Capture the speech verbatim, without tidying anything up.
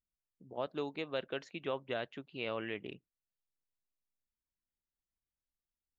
बहुत लोगों के वर्कर्स की जॉब जा चुकी है ऑलरेडी।